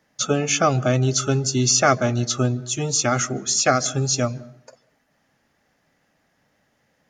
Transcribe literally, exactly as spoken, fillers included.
村上白泥村及下白泥村均辖属下村乡。